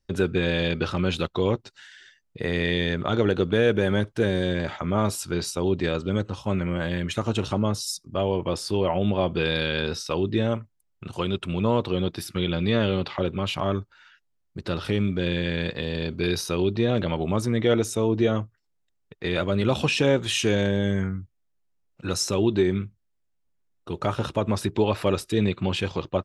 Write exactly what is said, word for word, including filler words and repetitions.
את זה בחמש דקות. אגב, לגבי באמת חמאס וסעודיה, אז באמת נכון, משלחת של חמאס באו ועשו עומרה בסעודיה, אנחנו ראינו תמונות, ראינו את אסמאעיל הנייה, ראינו את חאלד משעל, מתהלכים בסעודיה, גם אבו מאזן הגיע לסעודיה, אבל אני לא חושב שלסעודים כל כך אכפת מהסיפור הפלסטיני, כמו שאיך אכפת